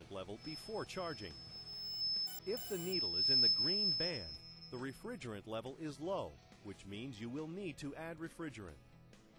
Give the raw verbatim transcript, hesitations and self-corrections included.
level before charging. If the needle is in the green band, the refrigerant level is low, which means you will need to add refrigerant.